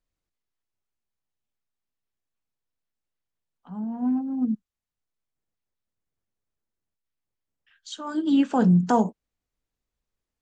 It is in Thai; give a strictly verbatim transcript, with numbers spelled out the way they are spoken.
อ๋อช่วงนี้ฝนตก